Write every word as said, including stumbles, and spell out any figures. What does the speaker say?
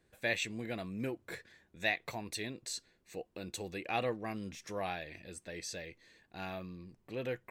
fashion, we're going to milk that content for until the udder runs dry, as they say. Um, glitter